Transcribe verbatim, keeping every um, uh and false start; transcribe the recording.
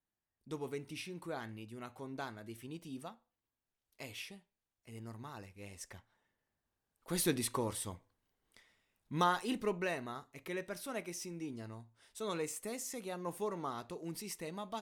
Dopo venticinque anni di una condanna definitiva, esce ed è normale che esca. Questo è il discorso. Ma il problema è che le persone che si indignano sono le stesse che hanno formato un sistema